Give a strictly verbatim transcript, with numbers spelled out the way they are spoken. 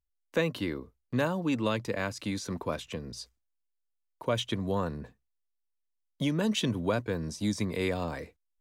Thank you. Now we'd like to ask you some questions. Question one. You mentioned weapons using A I.